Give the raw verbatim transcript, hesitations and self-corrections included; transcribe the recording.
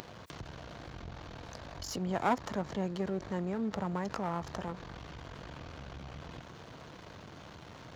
Семья авторов реагирует на мемы про Майкла автора.